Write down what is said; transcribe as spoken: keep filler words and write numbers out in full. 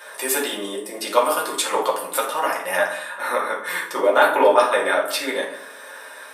ทฤษฎีนี้จริงๆก็ไม่ค่อยถูกโฉลกกับผมสักเท่าไหร่นะฮะถือว่าน่ากลัวมากเลยนะครับชื่อเนี่ย